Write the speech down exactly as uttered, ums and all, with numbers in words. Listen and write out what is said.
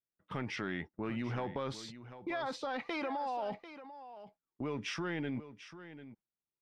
country. Will country. you help us? Will you help yes, us? I hate them yes, all. I hate them all. We'll train and we'll train and